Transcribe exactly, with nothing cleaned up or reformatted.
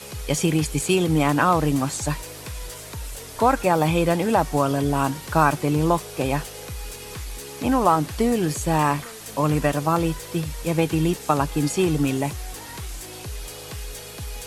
ja siristi silmiään auringossa. Korkealla heidän yläpuolellaan kaarteli lokkeja. Minulla on tylsää, Oliver valitti ja veti lippalakin silmille.